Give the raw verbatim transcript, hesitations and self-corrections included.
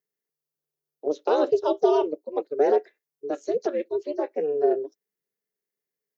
بُص، هو في صعوبة طبعًا بتكون مكتوبة لك، بس أنت بيكون في إيدك ال